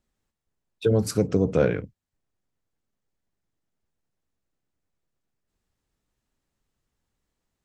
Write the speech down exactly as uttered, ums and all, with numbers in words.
ちも使ったことあるよ。